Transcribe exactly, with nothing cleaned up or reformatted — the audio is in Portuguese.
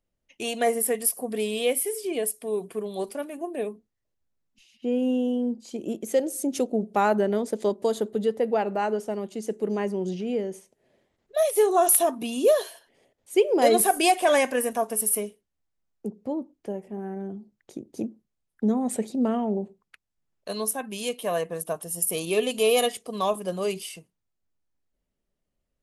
E, mas isso eu descobri esses dias por, por um outro amigo meu. Gente, e você não se sentiu culpada, não? Você falou, poxa, eu podia ter guardado essa notícia por mais uns dias? Mas eu lá sabia? Sim, Eu não mas. sabia que ela ia apresentar o T C C. Puta, cara. Que, que... Nossa, que mal. Eu não sabia que ela ia apresentar o T C C. E eu liguei, era tipo nove da noite.